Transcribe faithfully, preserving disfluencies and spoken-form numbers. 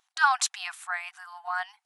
Don't be afraid, little one.